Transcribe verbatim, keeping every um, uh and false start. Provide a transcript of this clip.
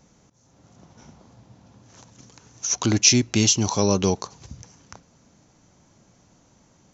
включи песню холодок